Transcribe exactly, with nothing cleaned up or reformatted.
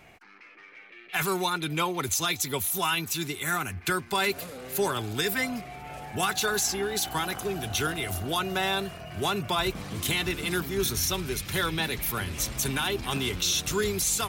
Ever wanted to know what it's like to go flying through the air on a dirt bike for a living? Watch our series chronicling the journey of one man, one bike, and candid interviews with some of his paramedic friends. Tonight on the Extreme Summer